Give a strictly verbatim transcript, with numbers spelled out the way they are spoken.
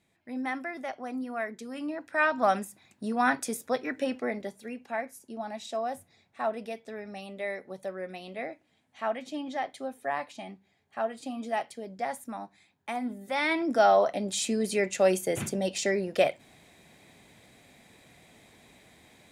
Remember that when you are doing your problems, you want to split your paper into three parts. You want to show us how to get the remainder with a remainder, how to change that to a fraction, how to change that to a decimal, and then go and choose your choices to make sure you get